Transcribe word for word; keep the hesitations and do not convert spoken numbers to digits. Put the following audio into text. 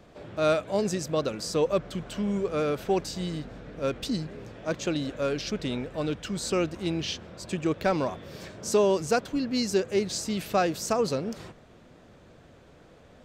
Uh, on these models, so up to two forty p actually uh, shooting on a two-third inch studio camera. So that will be the H C five thousand.